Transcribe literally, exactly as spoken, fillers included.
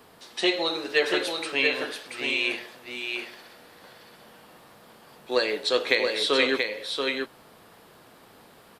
Take a look at the difference between the, difference between the, the blades. Okay, blades. so okay. you're so you're